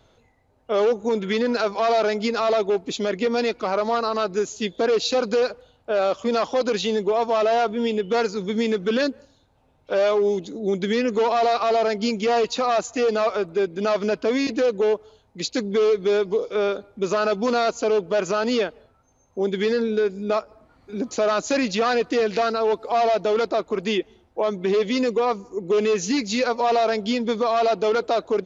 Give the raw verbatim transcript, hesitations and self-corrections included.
وكون دبینن اف آلا رنگین آلا گو پشمرگی منی قهرمان آنا د سیپر شرد خوینا خودر جین گو اف آلایا ببین برز و ببین بلند و دبین گو آلا آلا رنگین گیای چه آسته ناونتوی ده گو گشتک بزانبونا سروک برزانیه و دبینن سرانسری جهان تیل دان اوک آلا دولتا کردی و ام بهوین گو گو نزدیک جی اف آلا رنگین به آلا دولتا کردی